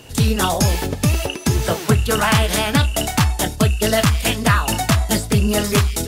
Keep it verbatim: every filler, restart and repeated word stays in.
You know, so put your right hand up and put your left hand down and spin your lips